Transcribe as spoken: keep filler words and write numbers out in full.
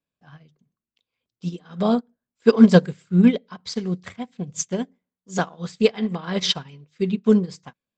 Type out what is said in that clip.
erhalten. Die aber für unser Gefühl absolut treffendste sah aus wie ein Wahlschein für die Bundestag